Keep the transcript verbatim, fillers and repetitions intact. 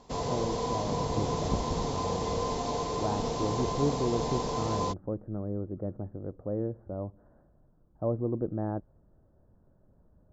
last year. He proved it was his time. Unfortunately, it was against my favorite player, so I was a little bit mad.